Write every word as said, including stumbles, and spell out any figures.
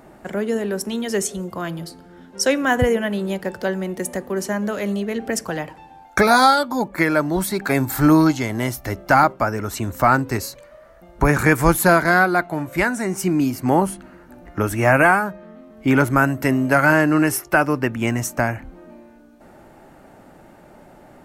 desarrollo de los niños de cinco años. Soy madre de una niña que actualmente está cursando el nivel preescolar. Claro que la música influye en esta etapa de los infantes, pues reforzará la confianza en sí mismos, los guiará y los mantendrá en un estado de bienestar.